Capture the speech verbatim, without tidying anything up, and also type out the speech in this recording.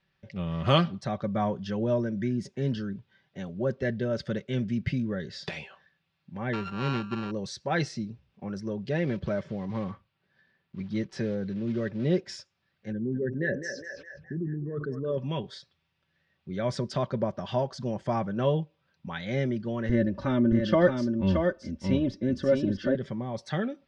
Uh-huh. We talk about Joel Embiid's injury and what that does for the M V P race. Damn. Myers winning, getting a little spicy on his little gaming platform, huh? We get to the New York Knicks and the New York Nets. Who do New Yorkers love most? We also talk about the Hawks going five and oh, Miami going ahead and climbing the charts, climbing the charts, and teams mm. interested teams in trading for Miles Turner.